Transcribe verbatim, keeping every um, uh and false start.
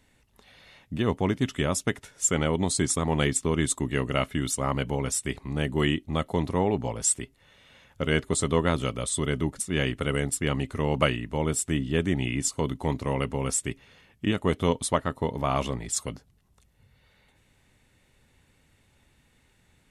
Geopolitički aspekt se ne odnosi samo na istorijsku geografiju same bolesti, nego i na kontrolu bolesti. Rijetko se događa da su redukcija i prevencija mikroba i bolesti jedini ishod kontrole bolesti, iako je to svakako važan ishod.